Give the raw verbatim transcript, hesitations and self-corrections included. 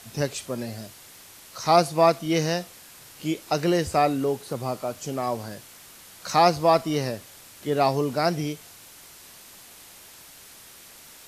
अध्यक्ष बने हैं। खास बात यह है कि अगले साल लोकसभा का चुनाव है। खास बात यह है कि राहुल गांधी